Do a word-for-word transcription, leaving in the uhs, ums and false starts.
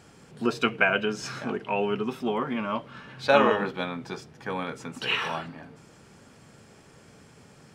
list of badges, yeah. like all the way to the floor, you know. Shadow um, River's been just killing it since day one, yeah.